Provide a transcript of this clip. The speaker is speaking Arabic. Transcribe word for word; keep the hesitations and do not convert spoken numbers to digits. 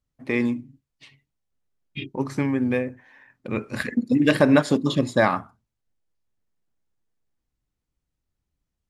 تاني. اقسم بالله. ر- ده خد نفسه اتناشر ساعة.